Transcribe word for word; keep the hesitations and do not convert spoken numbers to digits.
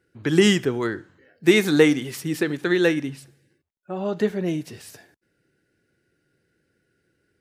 Believe the word. These ladies, he sent me three ladies, all different ages.